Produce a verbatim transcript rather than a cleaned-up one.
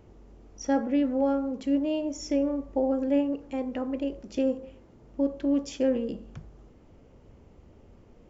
Sabri Buang, Junie Sng Poh Leng and Dominic J Puthucheary